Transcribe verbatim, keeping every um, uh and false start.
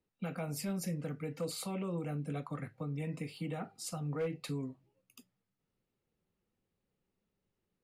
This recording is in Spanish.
La canción se interpretó sólo durante la correspondiente gira Some Great Tour.